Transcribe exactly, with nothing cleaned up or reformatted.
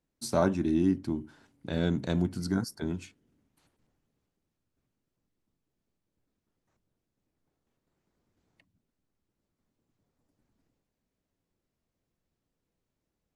almoçar direito, é, é muito desgastante.